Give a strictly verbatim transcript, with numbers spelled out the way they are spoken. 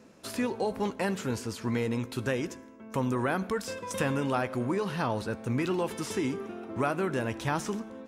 Still open entrances remaining to date, from the ramparts standing like a wheelhouse at the middle of the sea, rather than a castle,